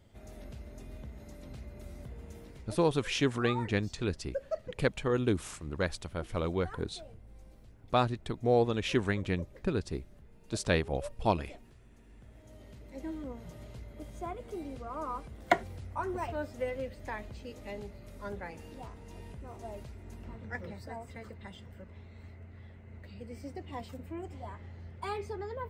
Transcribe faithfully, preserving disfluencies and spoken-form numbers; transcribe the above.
A sort of shivering gentility had kept her aloof from the rest of her fellow workers. But it took more than a shivering gentility to stave off Polly. I don't know. It said it can be raw. On rice. It was very starchy and on rice. Yeah, not like passion fruit. Okay, so let's try the passion fruit. Okay, this is the passion fruit. Yeah. And some of them have